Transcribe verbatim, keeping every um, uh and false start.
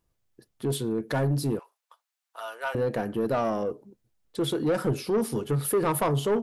就是干净，呃，让人感觉到就是也很舒服，就是非常放松。